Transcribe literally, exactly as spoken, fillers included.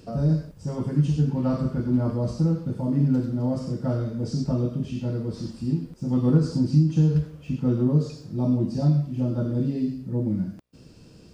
Să vă felicit încă o dată pe dumneavoastră, pe familiile dumneavoastră care vă sunt alături și care vă susțin. Să vă doresc un sincer și călduros la mulți ani Jandarmeriei Române.